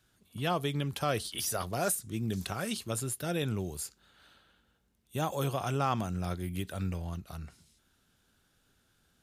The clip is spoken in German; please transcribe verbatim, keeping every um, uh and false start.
Ja, wegen dem Teich. Ich sag, was? Wegen dem Teich? Was ist da denn los? Ja, eure Alarmanlage geht andauernd an.